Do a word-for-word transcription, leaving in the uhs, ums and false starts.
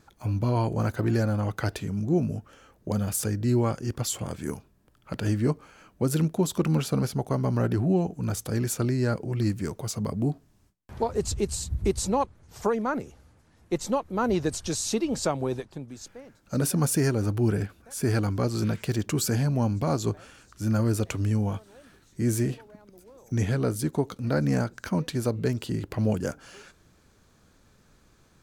ambao wanakabiliana na wakati mgumu wanasaidiwa ipaswavyo. Hata hivyo, Waziri Mkuu Scott Morrison amesema kwamba mradi huo unastahili salia ulivyo kwa sababu well, it's, it's, it's not free money. It's not money that's just sitting somewhere that can be spent. Anasema si hela za bure, si hela ambazo zinaketi tu sehemu ambazo zinaweza tumiwa. Hizi ni hela ziko ndani ya akaunti za benki pamoja.